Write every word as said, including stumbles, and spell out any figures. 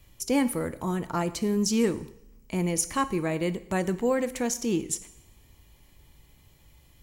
Stanford on iTunes U, and is copyrighted by the Board of Trustees.